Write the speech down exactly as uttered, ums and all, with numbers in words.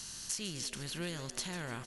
seized with real terror.